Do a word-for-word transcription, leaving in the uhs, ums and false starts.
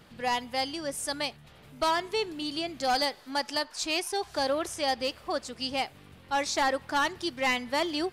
brand value इस समय बानवे मिलियन डॉलर मतलब छह सौ करोड़ से अधिक हो चुकी है और शाहरुख खान की ब्रांड वैल्यू